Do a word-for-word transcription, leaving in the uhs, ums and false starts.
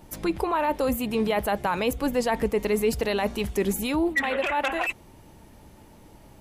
Spui cum arată o zi din viața ta. Mi-ai spus deja că te trezești relativ târziu. Mai departe?